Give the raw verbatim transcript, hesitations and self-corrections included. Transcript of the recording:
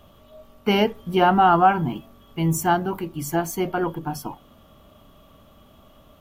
Ted llama a Barney, pensando que quizás sepa lo que pasó.